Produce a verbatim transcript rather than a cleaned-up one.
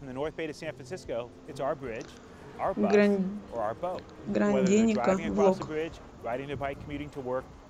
From the North Bay to San Francisco, it's our bridge, our bus, Гран... or our boat. Whether they're driving across the bridge, riding a bike, commuting to work,